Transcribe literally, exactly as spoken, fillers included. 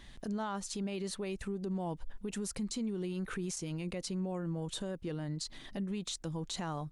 At last he made his way through the mob, which was continually increasing and getting more and more turbulent, and reached the hotel.